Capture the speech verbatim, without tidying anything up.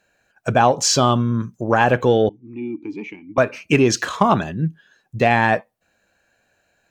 about some radical new position. But it is common that